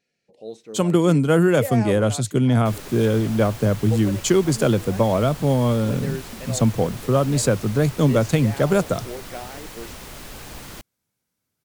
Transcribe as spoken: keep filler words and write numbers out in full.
Som då undrar hur det fungerar så skulle ni haft, haft det här på YouTube istället för bara på som podd. För då hade ni sett att direkt någon börjar tänka på detta.